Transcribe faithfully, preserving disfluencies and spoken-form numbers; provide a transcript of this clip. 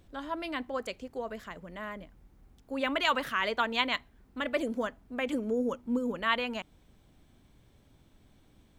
แล้วถ้าไม่งั้นโปรเจกต์ที่กูเอาไปขายหัวหน้าเนี่ยกูยังไม่ได้เอาไปขายเลยตอนนี้เนี่ยมันไปถึงหัวไปถึงมือหัวมือหัวหน้าได้ยังไง